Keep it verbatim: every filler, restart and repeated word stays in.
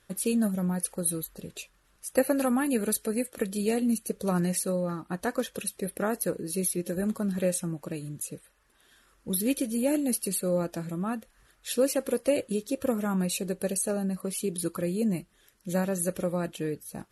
інформаційну громадську зустріч. Стефан Романів розповів про діяльність і плани ес о а, а також про співпрацю зі Світовим конгресом українців. У звіті діяльності ес о а та громад йшлося про те, які програми щодо переселених осіб з України зараз запроваджуються,